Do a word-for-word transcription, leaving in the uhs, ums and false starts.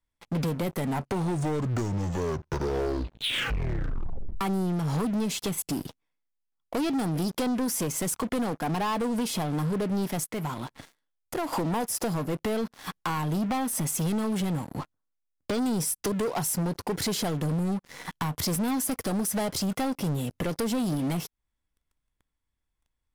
kde jdete na pohovor do Nové Prahy. A ním hodně štěstí. O jednom víkendu si se skupinou kamarádů vyšel na hudební festival. Trochu moc toho vypil a líbal se s jinou ženou. Plný studu a smutku přišel domů a přiznal se k tomu své přítelkyni, protože jí nechtěl.